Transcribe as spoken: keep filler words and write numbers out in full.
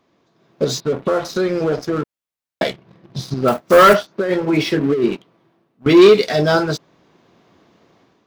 This is the first thing we're through today. This is the first thing we should read. Read and understand.